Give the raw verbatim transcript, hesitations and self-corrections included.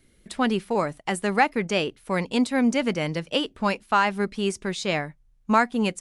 twenty-fourth as the record date for an interim dividend of eight point five rupees per share, marking its